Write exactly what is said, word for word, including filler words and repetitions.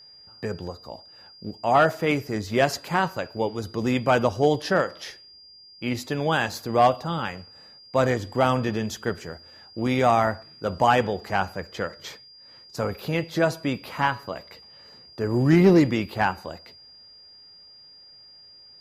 biblical. Our faith is, yes, Catholic, what was believed by the whole church, East and West, throughout time, but it's grounded in Scripture. We are the Bible Catholic Church. So it can't just be Catholic. To really be Catholic,